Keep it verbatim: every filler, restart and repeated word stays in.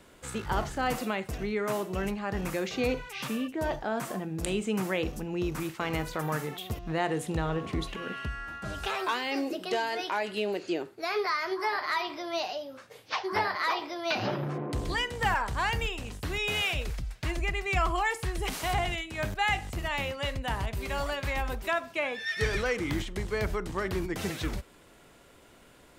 The upside to my three-year-old learning how to negotiate, she got us an amazing rate when we refinanced our mortgage. That is not a true story. I'm done arguing with you. Linda, I'm done arguing with you. I'm done arguing with you. Linda, honey, sweetie, there's gonna be a horse's head in your bed tonight, Linda, if you don't let me have a cupcake. Yeah, lady, you should be barefoot and pregnant in the kitchen.